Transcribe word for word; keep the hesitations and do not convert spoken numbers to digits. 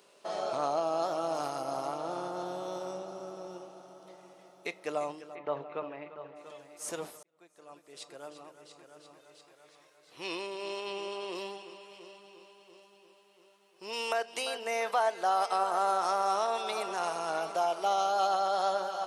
एक कलाम का हुक्म है, सिर्फ कोई कलाम पेश करा ना। मदीने वाला आमिना दाला